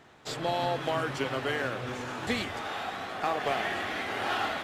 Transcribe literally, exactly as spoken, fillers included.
Small margin of error. Feet out of bounds.